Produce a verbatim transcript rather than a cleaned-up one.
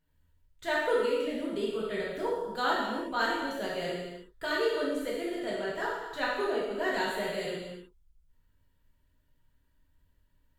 Truck గేట్లను ఢీకొట్టడంతో గార్డ్లు పారిపోసాగారు, కానీ కొన్ని సెకన్ల తర్వాత ట్రక్కు వైపుగా రాసాగారు.